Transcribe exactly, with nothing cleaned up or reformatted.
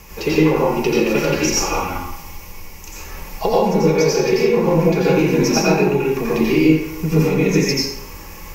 Telekom bietet den Vertriebspartner. Auf unserer Webseite telekom punkt de slash punkt de informieren Sie sich